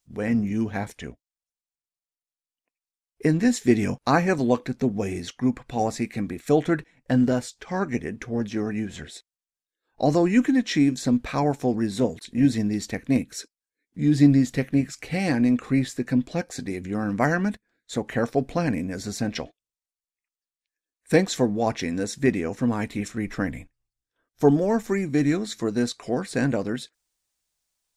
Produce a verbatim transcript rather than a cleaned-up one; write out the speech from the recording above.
when you have to. In this video, I have looked at the ways group policy can be filtered and thus targeted towards your users. Although you can achieve some powerful results using these techniques, using these techniques can increase the complexity of your environment, so careful planning is essential. Thanks for watching this video from I T Free Training. For more free videos for this course and others,